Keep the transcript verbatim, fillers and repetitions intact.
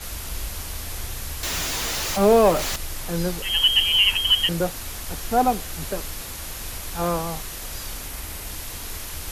اه النب- ده بس فعلا انت. اه آه.